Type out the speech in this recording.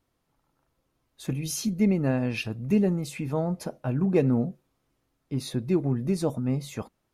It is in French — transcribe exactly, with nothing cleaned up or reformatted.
Celui-ci déménage dès l'année suivante à Lugano et se déroule désormais sur